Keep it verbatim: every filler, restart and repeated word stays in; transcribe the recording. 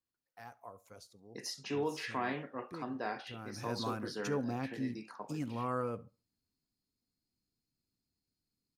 at our festival. Its jeweled it's, shrine or Kamdash is also preserved Joe Mackey, Ian Lara,